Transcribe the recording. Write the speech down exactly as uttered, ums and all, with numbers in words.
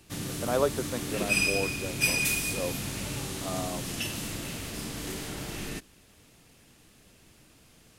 And I like to think that I'm more than most. So, um,